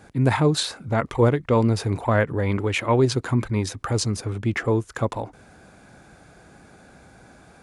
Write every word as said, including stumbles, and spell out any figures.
In the house, that poetic dullness and quiet reigned which always accompanies the presence of a betrothed couple.